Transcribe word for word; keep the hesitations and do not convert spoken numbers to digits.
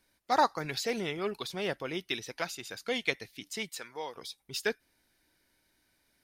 Paraku on just selline julgus meie poliitilise klassi seas kõige defitsiitsem voorus, mistõttu